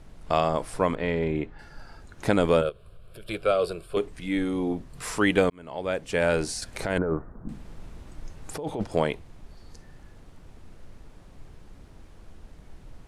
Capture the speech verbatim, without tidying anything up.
uh, from a kind of a fifty thousand foot view, freedom and all that jazz kind of focal point.